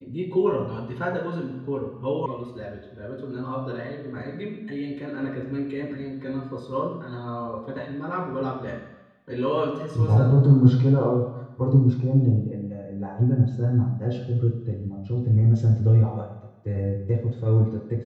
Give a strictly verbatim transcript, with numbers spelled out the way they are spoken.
دي كورة، ما هو الدفاع ده جزء من الكورة، هو خلاص لعبته، لعبته إن أنا هافضل أهاجم، أهاجم أيًا كان أنا كسبان كام، أيًا كان أنا خسران، أنا فاتح الملعب وبالعب لعب، اللي هو بتحس انت عارف مثلًا. برضو المشكله اه برضو المشكله ان ال- ال- اللعيبه نفسها ما عندهاش خبره الماتشات، ان هي مثلا تضيع وقت، ت- تاخد فاول،